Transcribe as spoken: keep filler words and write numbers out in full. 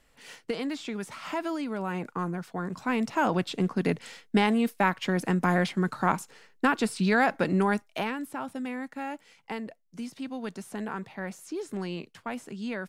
The industry was heavily reliant on their foreign clientele, which included manufacturers and buyers from across not just Europe, but North and South America. And these people would descend on Paris seasonally twice a year